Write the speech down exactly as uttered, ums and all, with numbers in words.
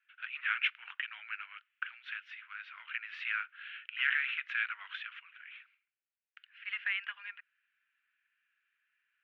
in Anspruch genommen, aber grundsätzlich war es auch eine sehr lehrreiche Zeit, aber auch sehr erfolgreich. Viele Veränderungen